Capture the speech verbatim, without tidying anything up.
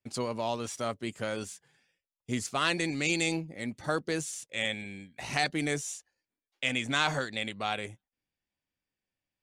of all this stuff because he's finding meaning and purpose and happiness, and he's not hurting anybody.